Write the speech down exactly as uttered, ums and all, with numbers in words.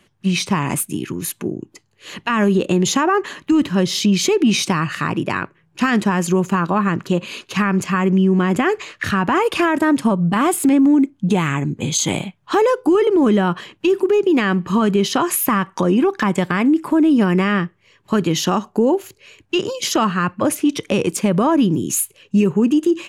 بیشتر از دیروز بود. برای امشبم دو تا شیشه بیشتر خریدم. چند تا از رفقا هم که کمتر می اومدن خبر کردم تا بزممون گرم بشه. حالا گل مولا بگو ببینم پادشاه سقایی رو قدغن میکنه یا نه؟ پادشاه گفت به این شاه عباس هیچ اعتباری نیست. یهو دیدی